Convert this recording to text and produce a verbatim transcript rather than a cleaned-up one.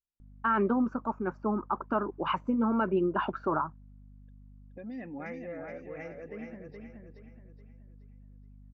عندهم ثقة في نفسهم اكتر وحاسين ان هم بينجحوا بسرعة. تمام، وهي وهيبقى دايما